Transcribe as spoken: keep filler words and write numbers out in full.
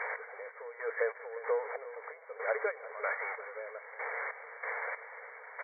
そういう旋風とやりたい話でございます。